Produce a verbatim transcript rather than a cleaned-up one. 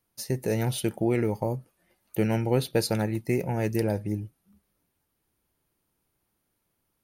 L'Antiquité ayant secoué l'Europe, de nombreuses personnalités ont aidé la ville.